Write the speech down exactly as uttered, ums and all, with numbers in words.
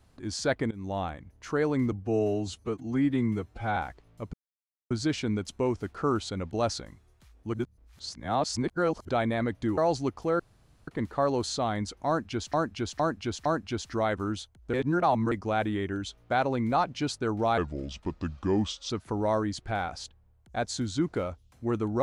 is second in line, trailing the bulls but leading the pack, a position that's both a curse and a blessing. Dynamic duo. Charles Leclerc and Carlos Sainz aren't just aren't just aren't just aren't just drivers, they're gladiators, battling not just their rivals but the ghosts of Ferrari's past. At Suzuka, where the